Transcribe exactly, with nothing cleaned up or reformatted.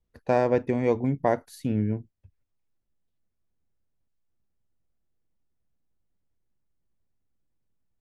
tá, vai ter um- algum impacto sim, viu?